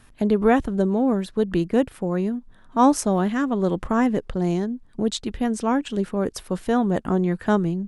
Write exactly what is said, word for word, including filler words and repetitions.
and a breath of the moors would be good for you. Also, I have a little private plan, which depends largely for its fulfillment on your coming.